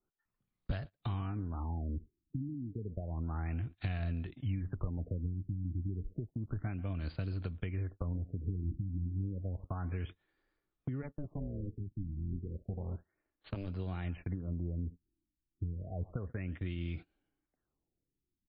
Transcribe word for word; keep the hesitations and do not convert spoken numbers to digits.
BetOnline. You go to BetOnline and use the promo code to get a fifty percent bonus. That is the biggest bonus of any of our sponsors. We reference for some of the lines for the Indians. Yeah, I still think the